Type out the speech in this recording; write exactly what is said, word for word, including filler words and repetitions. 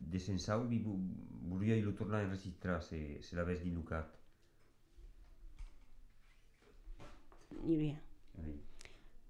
Desensau volia lo tornar a enregistrar se, se l'avès dilucat. I bé.